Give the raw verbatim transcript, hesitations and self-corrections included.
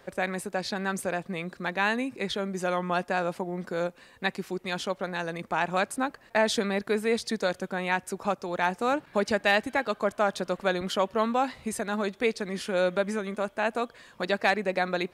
Természetesen nem szeretnénk megállni, és önbizalommal telve fogunk nekifutni a Sopron elleni párharcnak. Első mérkőzést csütörtökön játsszuk hat órától. Hogyha tehetitek, akkor tartsatok velünk Sopronba, hiszen ahogy Pécsen is bebizonyítottátok, hogy akár idegenbeli